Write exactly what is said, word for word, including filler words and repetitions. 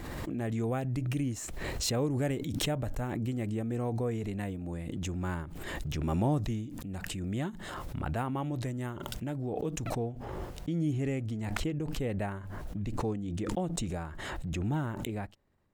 na riũa degrees cia ũrugarĩ ikiambata nginyagia mĩrongo ĩrĩ na ĩmwe Jumaa, Jumamothi na Kiumia mathaa ma mũthenya naguo ũtukũ inyihĩre nginya kĩndũ kenda thikũ nyingĩ otiga Jumaa iga